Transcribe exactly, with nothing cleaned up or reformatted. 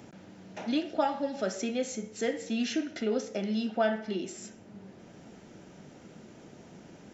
Ling Kwang Home for Senior Citizens Yishun Close and Li Hwan Place